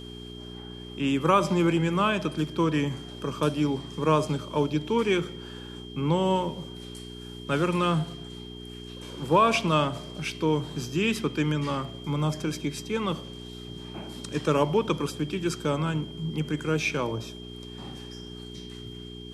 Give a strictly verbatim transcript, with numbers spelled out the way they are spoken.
И в разные времена этот лекторий проходил в разных аудиториях, но, наверное, важно, что здесь, вот именно в монастырских стенах, эта работа просветительская, она не прекращалась.